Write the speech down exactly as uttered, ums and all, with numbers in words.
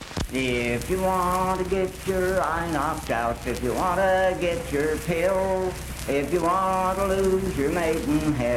If you want to get your eye knocked out, if you want to get your pill, if you want to lose your maidenhead,